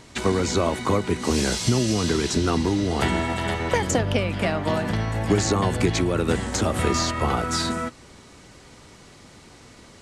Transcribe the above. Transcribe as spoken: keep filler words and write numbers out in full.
A Resolve carpet cleaner. No wonder it's number one. That's okay, cowboy. Resolve gets you out of the toughest spots.